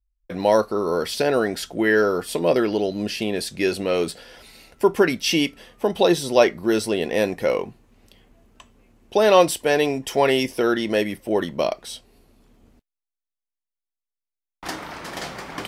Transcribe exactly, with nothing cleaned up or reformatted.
marker or a centering square or some other little machinist gizmos for pretty cheap from places like Grizzly and Enco. Plan on spending twenty, thirty, maybe forty bucks.